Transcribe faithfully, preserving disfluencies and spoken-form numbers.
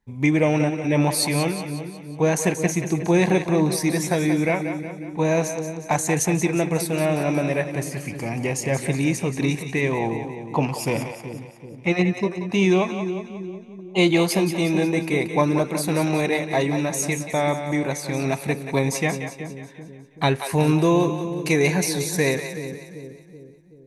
vibra una, una emoción, puede hacer que si tú puedes reproducir esa vibra, puedas hacer sentir a una persona de una manera específica, ya sea feliz o triste o como sea. En este sentido, ellos entienden de que cuando una persona muere hay una cierta vibración, una frecuencia al fondo que deja su ser